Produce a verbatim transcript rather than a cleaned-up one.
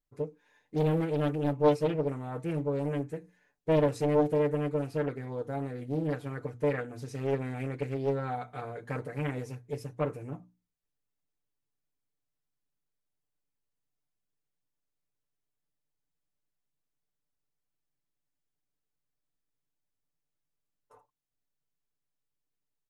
y no, me, y no, no puedo salir porque no me da tiempo, obviamente, pero sí me gustaría también conocer lo que es Bogotá, Medellín, la zona costera, no sé si me imagino que se llega a, a Cartagena y esas, esas partes, ¿no?